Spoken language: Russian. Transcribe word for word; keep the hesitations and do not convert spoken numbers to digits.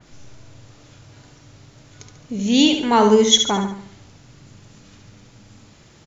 ви малышка